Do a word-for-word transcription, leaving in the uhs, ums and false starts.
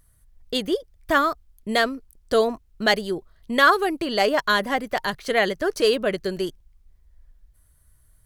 ఇది థ, నం, థోమ్ మరియు నా వంటి లయ ఆధారిత అక్షరాలతో చేయబడుతుంది.